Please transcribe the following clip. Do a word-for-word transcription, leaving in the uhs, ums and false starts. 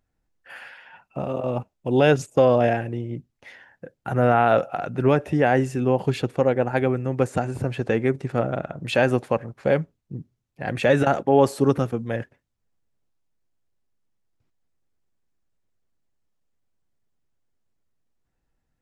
اه والله يا اسطى يعني انا ع- دلوقتي عايز اللي هو اخش اتفرج على حاجه منهم، بس حاسسها مش هتعجبني فمش عايز اتفرج، فاهم؟ يعني مش عايز ابوظ صورتها في دماغي.